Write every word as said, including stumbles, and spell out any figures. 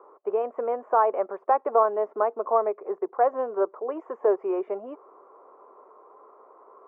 To gain some insight and perspective on this, Mike McCormick is the president of the Police Association. He's